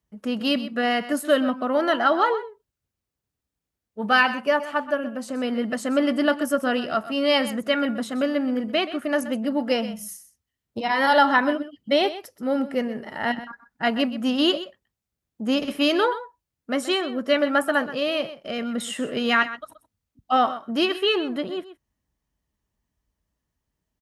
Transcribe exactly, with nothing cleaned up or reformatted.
تجيب تسلق المكرونة الأول، وبعد كده تحضر البشاميل. البشاميل دي لها كذا طريقة، في ناس بتعمل بشاميل من البيت وفي ناس بتجيبه جاهز. يعني انا لو هعمله من البيت ممكن أ- اجيب دقيق، دقيق فينو. ماشي، وتعمل مثلا ايه إيه مش يعني. اه، دقيق فينو، دقيق.